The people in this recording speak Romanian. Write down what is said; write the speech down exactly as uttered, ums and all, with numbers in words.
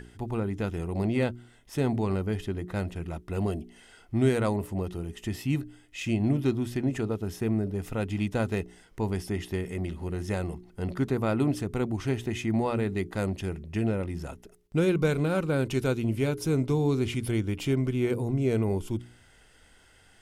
popularitate în România, se îmbolnăvește de cancer la plămâni. Nu era un fumător excesiv și nu dăduse niciodată semne de fragilitate, povestește Emil Hurăzeanu. În câteva luni se prăbușește și moare de cancer generalizat. Noel Bernard a încetat din viață în douăzeci și trei decembrie o mie nouă sute.